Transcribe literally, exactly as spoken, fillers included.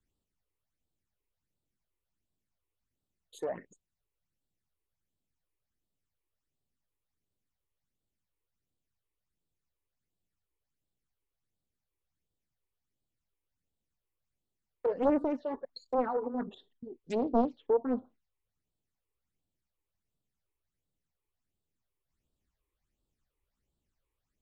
Certo. Eu não sei se já tem alguma. Desculpa.